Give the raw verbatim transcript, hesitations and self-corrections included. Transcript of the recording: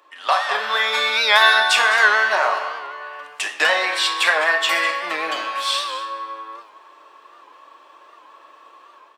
Reluctantly I turn out today's tragic news.